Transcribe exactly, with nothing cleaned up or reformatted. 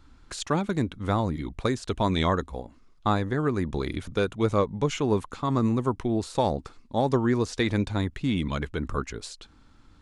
Extravagant value placed upon the article. I verily believe that with a bushel of common Liverpool salt, all the real estate in Taipei might have been purchased.